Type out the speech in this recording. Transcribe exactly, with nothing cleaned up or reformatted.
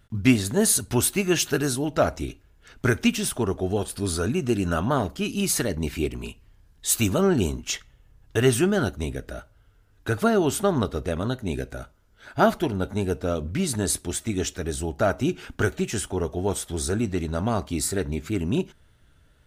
Бизнес, постигащ резултати. Практическо ръководство за лидери на малки и средни фирми. Стивън Линч. Резюме на книгата. Каква е основната тема на книгата? Автор на книгата «Бизнес, постигащ резултати. Практическо ръководство за лидери на малки и средни фирми»